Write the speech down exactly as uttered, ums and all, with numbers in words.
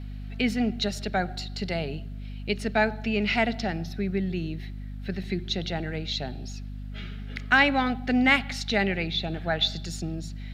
isn't just about today. It's about the inheritance we will leave for the future generations. I want the next generation of Welsh citizens